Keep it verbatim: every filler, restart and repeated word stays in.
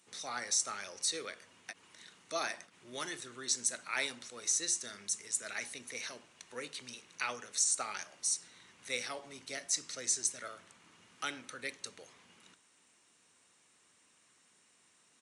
apply a style to it. But one of the reasons that I employ systems is that I think they help break me out of styles. They help me get to places that are unpredictable.